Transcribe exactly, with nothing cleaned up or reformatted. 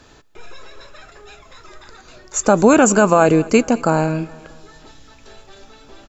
с тобой разговариваю, ты такая.